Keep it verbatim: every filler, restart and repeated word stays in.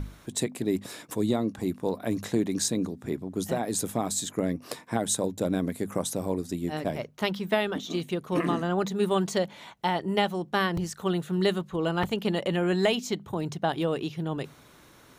particularly for young people, including single people, because that is the fastest growing household dynamic across the whole of the U K. Okay. Thank you very much indeed for your call, Marlon. I want to move on to uh, Neville Bann, who's calling from Liverpool. And I think in a, in a related point about your economic